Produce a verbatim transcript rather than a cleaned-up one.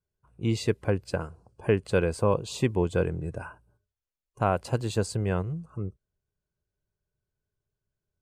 이십팔 장 팔 절에서 십오 절입니다. 다 찾으셨으면 함께